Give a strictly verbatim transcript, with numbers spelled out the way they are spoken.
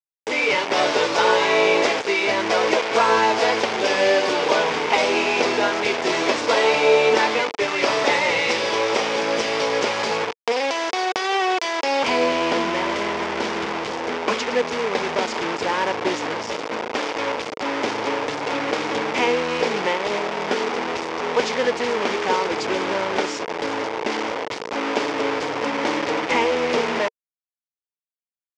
The end of the line, it's the end of your private little world. Hey, you don't need to explain, I can feel your pain. Hey man, what you gonna do when your boss goes out of business? Hey man, what you gonna do when your colleagues will not listen?